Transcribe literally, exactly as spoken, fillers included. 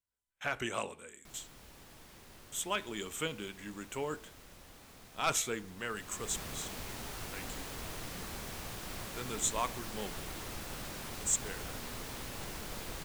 Happy holidays. Slightly offended, you retort, I say Merry Christmas. Thank you. Then this awkward moment, a stare.